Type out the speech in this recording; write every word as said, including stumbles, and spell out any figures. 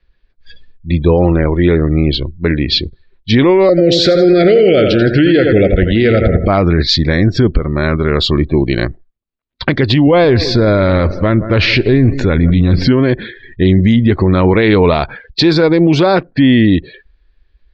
Didone, Auria Dioniso, bellissimo. Girolamo Savonarola, al Genetria con la preghiera per padre il silenzio e per madre la solitudine. H G Wells, fantascienza, l'indignazione e invidia con aureola. Cesare Musatti,